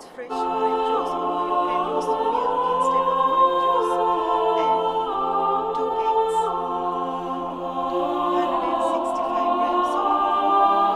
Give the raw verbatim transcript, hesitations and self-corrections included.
fresh orange juice, or you can use milk instead of orange juice, and two eggs, one hundred sixty-five grams of